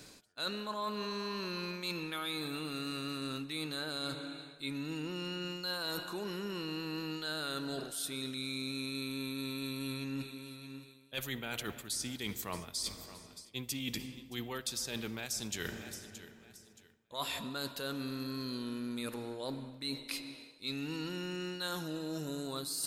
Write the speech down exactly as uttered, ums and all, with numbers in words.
أمرا من عندنا إنا كنا مرسلين. Every matter proceeding from us. Indeed, we were to send a messenger. رحمة من ربك إنه هو